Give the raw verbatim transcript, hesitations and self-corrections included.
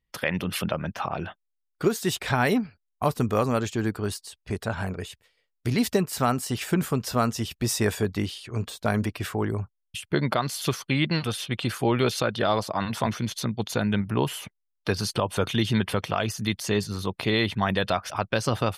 Trend und fundamental. Grüß dich, Kai. Aus dem Börsenradiostudio grüßt Peter Heinrich. Wie lief denn zwanzig fünfundzwanzig bisher für dich und dein Wikifolio? Ich bin ganz zufrieden. Das Wikifolio ist seit Jahresanfang fünfzehn Prozent im Plus. Das ist, glaube ich, verglichen mit Vergleichsindizes ist es okay. Ich meine, der DAX hat besser